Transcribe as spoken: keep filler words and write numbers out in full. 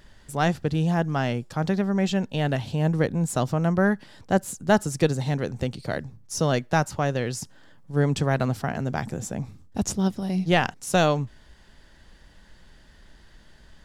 his life, but he had my contact information and a handwritten cell phone number. That's that's as good as a handwritten thank you card. So like that's why there's room to write on the front and the back of this thing. That's lovely. Yeah. So